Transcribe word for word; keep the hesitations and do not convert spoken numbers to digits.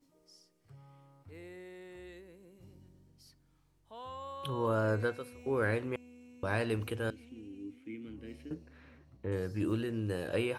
هو ده تصور علمي وعالم كده اسمه فريمان دايسون. آه، بيقول إن أي